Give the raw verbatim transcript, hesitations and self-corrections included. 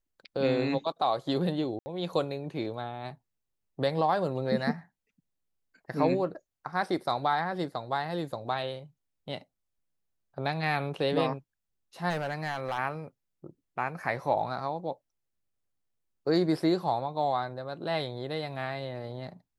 เอออืเขาก็มต่อคิวกันอยู่ก็มีคนนึงถือมาแบงค์ร้อยเหมือนมึงเลยนะแต่เขาพูดอืมห้าสิบสองใบห้าสิบสองใบห้าสิบสองใบเนี่ยพนักงานเซเว่นเหรอใช่พนักงานร้านร้านขายของอ่ะเขาก็บอกเอ้ยไปซื้อของมาก่อนจะมาแลกอย่างนี้ได้ยังไงอะไรเงี้ย